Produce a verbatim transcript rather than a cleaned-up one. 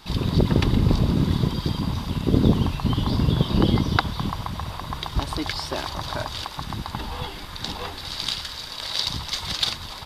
Message sent. Okay.